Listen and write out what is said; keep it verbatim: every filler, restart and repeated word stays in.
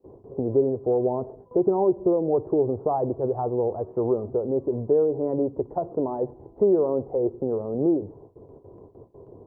when you're getting the four wants. They can always throw more tools inside because it has a little extra room. So it makes it very handy to customize to your own taste and your own needs.